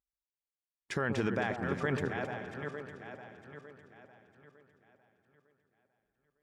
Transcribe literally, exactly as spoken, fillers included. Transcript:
Turn to the back of the printer.